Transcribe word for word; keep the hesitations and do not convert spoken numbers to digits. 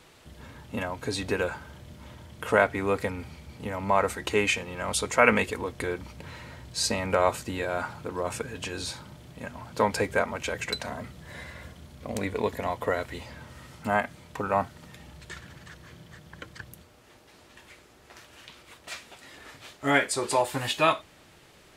you know, because you did a crappy looking, you know, modification, you know, so try to make it look good. Sand off the, uh, the rough edges, you know, don't take that much extra time. Don't leave it looking all crappy. Alright, put it on. Alright, so it's all finished up.